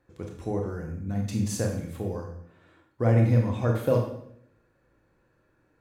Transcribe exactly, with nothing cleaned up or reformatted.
with Porter in nineteen seventy-four, writing him a heartfelt